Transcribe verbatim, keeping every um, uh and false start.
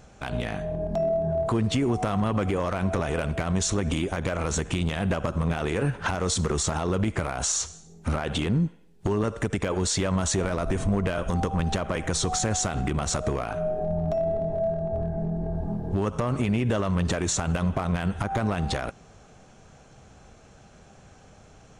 Kunci utama bagi orang kelahiran Kamis Legi agar rezekinya dapat mengalir, harus berusaha lebih keras, rajin, ulet ketika usia masih relatif muda untuk mencapai kesuksesan di masa tua. Weton ini dalam mencari sandang pangan akan lancar.